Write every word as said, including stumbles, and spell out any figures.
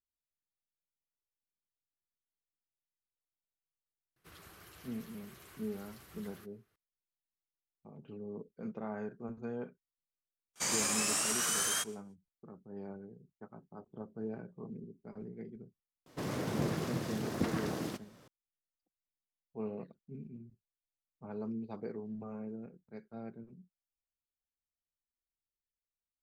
Mm-mm. Iya, benar sih. Kalau dulu yang terakhir kan saya dua minggu sekali baru pulang Surabaya, Jakarta, Surabaya dua minggu sekali kayak gitu. Full, mm-mm. Malam sampai rumah itu kereta dan